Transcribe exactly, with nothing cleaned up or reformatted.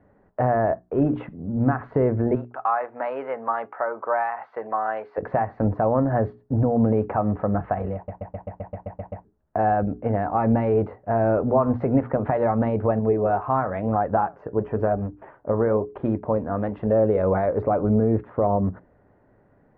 uh, each massive leap I've made in my progress, in my success and so on, has normally come from a failure. Um, you know, I made uh, one significant failure I made when we were hiring, like that, which was um, a real key point that I mentioned earlier, where it was like we moved from